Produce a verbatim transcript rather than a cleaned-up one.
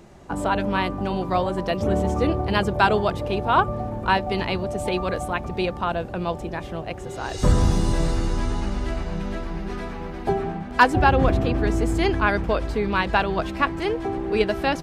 Outside of my normal role as a dental assistant and as a battle watch keeper, I've been able to see what it's like to be a part of a multinational exercise. As a battle watch keeper assistant, I report to my battle watch captain. We are the first